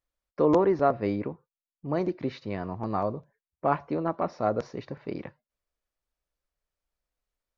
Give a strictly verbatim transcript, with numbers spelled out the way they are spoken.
Dolores Aveiro, mãe de Cristiano Ronaldo, partiu na passada sexta-feira.